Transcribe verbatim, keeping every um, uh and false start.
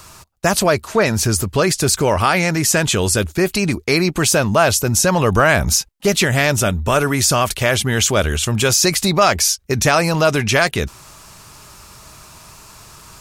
That's why Quince is the place to score high-end essentials at fifty to eighty percent less than similar brands. Get your hands on buttery soft cashmere sweaters from just sixty bucks, Italian leather jacket,